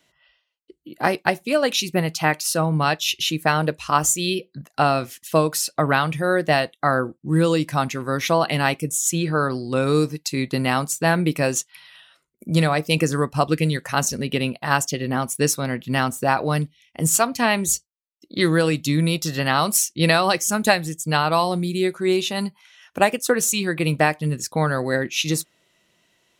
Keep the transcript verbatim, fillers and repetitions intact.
I, I feel like she's been attacked so much. She found a posse of folks around her that are really controversial, and I could see her loathe to denounce them because, you know, I think as a Republican, you're constantly getting asked to denounce this one or denounce that one. And sometimes you really do need to denounce, you know, like sometimes it's not all a media creation, but I could sort of see her getting backed into this corner where she just